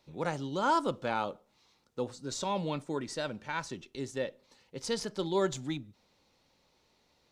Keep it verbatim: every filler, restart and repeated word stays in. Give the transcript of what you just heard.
What I love about the, the Psalm one forty-seven passage is that it says that the Lord's re